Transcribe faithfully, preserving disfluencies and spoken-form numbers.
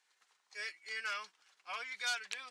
It, you know, all you got to do